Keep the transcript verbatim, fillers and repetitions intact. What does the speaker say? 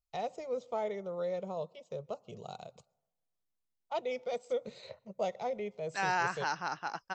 As he was fighting the Red Hulk, he said, Bucky lied. I need that. Like, I need that super